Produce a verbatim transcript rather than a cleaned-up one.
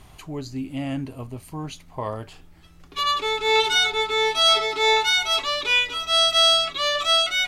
towards the end of the first part.